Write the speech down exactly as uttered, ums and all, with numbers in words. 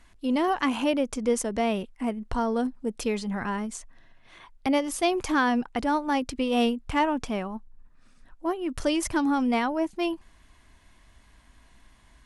"You know, I hated to disobey," added Paula, with tears in her eyes. "And at the same time, I don't like to be a tattletale. Won't you please come home now with me?"